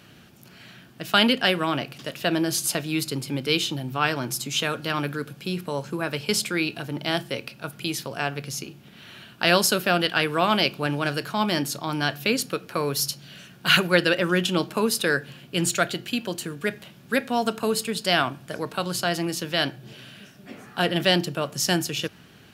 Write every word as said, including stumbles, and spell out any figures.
I find it ironic that feminists have used intimidation and violence to shout down a group of people who have a history of an ethic of peaceful advocacy. I also found it ironic when one of the comments on that Facebook post, uh, where the original poster instructed people to rip, rip all the posters down that were publicizing this event, uh, an event about the censorship